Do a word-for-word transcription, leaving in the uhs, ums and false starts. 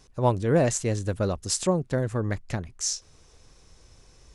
Among the rest, he has developed a strong turn for mechanics.